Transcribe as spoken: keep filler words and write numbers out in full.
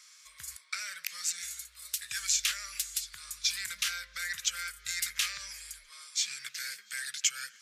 She in the back, back of the trap, eating it raw. She in the back, back of the trap.